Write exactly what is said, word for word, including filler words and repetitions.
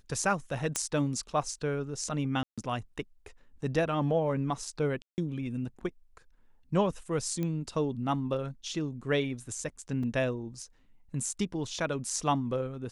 To south the headstones cluster, the sunny mountains lie thick, the dead are more in muster at Hewley than the quick. North for a soon-told number, chill graves the sexton delves, in steeple-shadowed slumber the